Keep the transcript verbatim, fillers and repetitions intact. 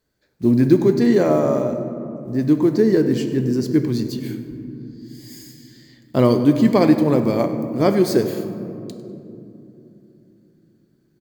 Donc des deux côtés, il y a des deux côtés, il y a des, il y a des aspects positifs. Alors, de qui parlait-on là-bas? Rav Yosef.